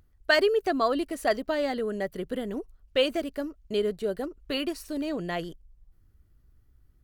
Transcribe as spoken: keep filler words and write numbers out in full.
పరిమిత మౌలిక సదుపాయాలు ఉన్న త్రిపురను పేదరికం, నిరుద్యోగం పీడిస్తూనే ఉన్నాయి.